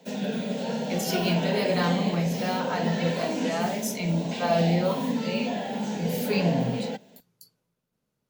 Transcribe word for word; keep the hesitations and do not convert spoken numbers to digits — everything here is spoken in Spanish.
El siguiente diagrama muestra a las localidades en un radio de de Fremont.